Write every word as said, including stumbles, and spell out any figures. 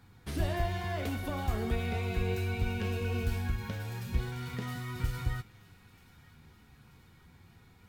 Playing for me.